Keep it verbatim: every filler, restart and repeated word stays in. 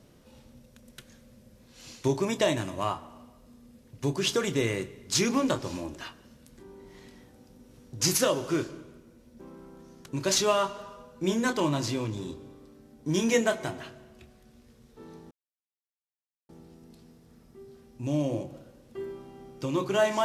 僕みたいなのは僕一人で十分だと思うんだ。実は僕昔はみんなと同じように人間だったんだ。もうどのくらい前